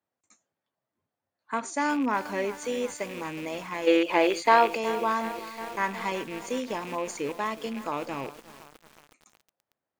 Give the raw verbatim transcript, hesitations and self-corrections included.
學生話佢知盛文里係喺筲箕灣，但係唔知有冇小巴經嗰度